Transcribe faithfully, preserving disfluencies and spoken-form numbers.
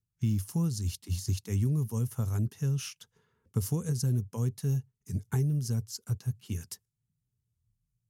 wie vorsichtig sich der junge Wolf heranpirscht, bevor er seine Beute in einem Satz attackiert.